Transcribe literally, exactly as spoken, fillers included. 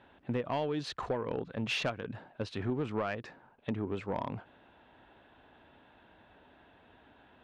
and they always quarreled and shouted as to who was right and who was wrong.